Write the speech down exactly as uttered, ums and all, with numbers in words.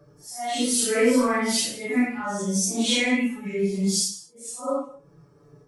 Sessions to raise awareness for different causes and share countries in its hope